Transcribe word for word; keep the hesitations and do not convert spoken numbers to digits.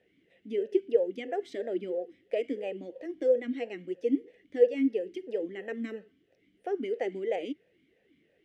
Giữ chức vụ Giám đốc Sở Nội vụ kể từ ngày một tháng tư năm hai nghìn không trăm mười chín, thời gian giữ chức vụ là năm năm. Phát biểu tại buổi lễ,